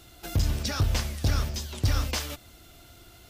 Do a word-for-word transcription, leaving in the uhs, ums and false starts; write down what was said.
Jump, jump, jump.